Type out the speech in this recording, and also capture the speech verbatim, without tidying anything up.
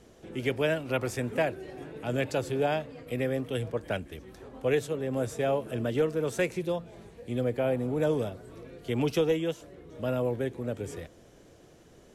y que puedan representar a nuestra ciudad en eventos importantes. Por eso le hemos deseado el mayor de los éxitos y no me cabe ninguna duda que muchos de ellos van a volver con una presea.